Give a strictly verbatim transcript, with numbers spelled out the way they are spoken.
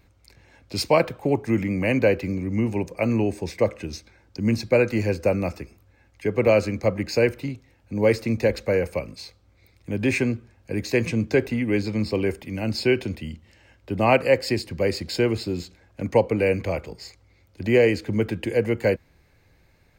Despite a court ruling mandating the removal of unlawful structures, the municipality has done nothing, jeopardizing public safety and wasting taxpayer funds. In addition, at Extension thirty, residents are left in uncertainty, denied access to basic services and proper land titles. The D A is committed to advocate